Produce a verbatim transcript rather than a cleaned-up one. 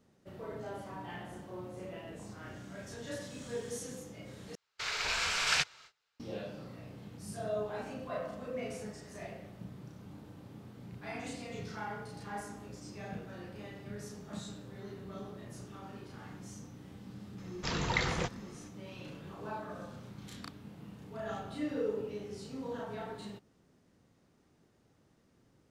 The court does have that as a full exhibit at this time. All right, so just to be clear, this is... This yeah. Okay. So I think what would make sense, because I, I understand you're trying to tie some things together, but again, here is some question of really the relevance of how many times we use his name. However, what I'll do is you will have the opportunity